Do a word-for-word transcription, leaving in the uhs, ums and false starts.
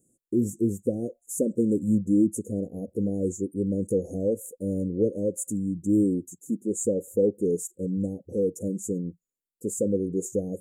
Is is that something that you do to kind of optimize your, your mental health? And what else do you do to keep yourself focused and not pay attention to some of the distract